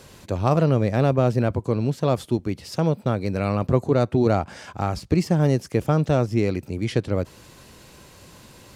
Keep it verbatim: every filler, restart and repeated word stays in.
Do Havranovej anabázy napokon musela vstúpiť samotná generálna prokuratúra a sprisahanecké fantázie elitných vyšetrovateľov